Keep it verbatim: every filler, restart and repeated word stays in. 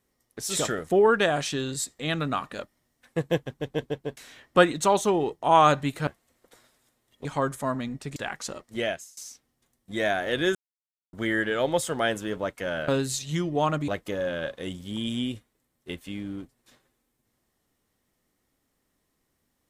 This is true. Four dashes and a knockup. But it's also odd because hard farming to get stacks up. Yes. Yeah, it is weird. It almost reminds me of like a... Because you want to be... Like a, a Yi, if you...